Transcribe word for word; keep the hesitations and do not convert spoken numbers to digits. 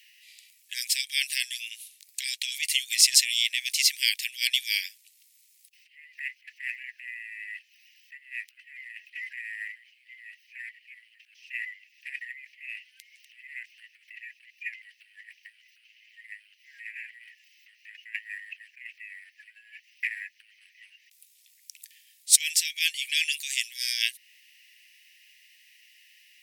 ทางชาวบ้านท่านหนึ่งกล่าวต่อวิทยุเอเชียเสรีในวันที่สิบห้าธันวาคมนี้ว่าส่วนชาวบ้านอีกนางหนึ่งก็เห็นว่า